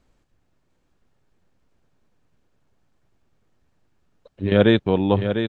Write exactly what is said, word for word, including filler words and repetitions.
يا ريت والله، يا ريت.